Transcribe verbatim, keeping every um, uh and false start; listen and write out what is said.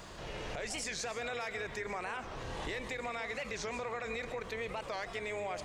I C C ಸಭೆನಲ್ಲಿ ಆಗಿದೆ ತೀರ್ಮಾನ. ಏನು ತೀರ್ಮಾನ ಆಗಿದೆ? ಡಿಸೆಂಬರ್ ಒಳಗಡೆ ನೀರು ಕೊಡ್ತೀವಿ, ಭತ್ತ ಹಾಕಿ ನೀವು ಅಷ್ಟೇ